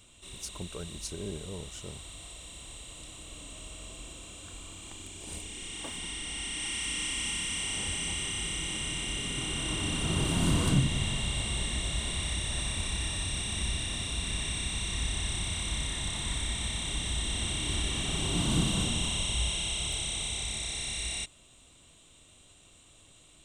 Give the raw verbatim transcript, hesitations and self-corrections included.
Jetzt kommt ein I C E, oh schön.